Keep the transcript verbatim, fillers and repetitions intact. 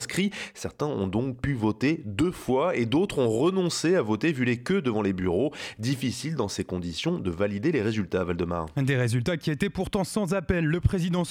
inscrits. Certains ont donc pu voter deux fois et d'autres ont renoncé à voter vu les queues devant les bureaux. Difficile dans ces conditions de valider les résultats, Valdemar. Des résultats qui étaient pourtant sans appel. Le président